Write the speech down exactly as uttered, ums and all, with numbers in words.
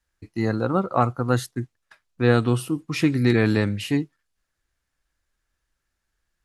yerler var. Arkadaşlık veya dostluk bu şekilde ilerleyen bir şey.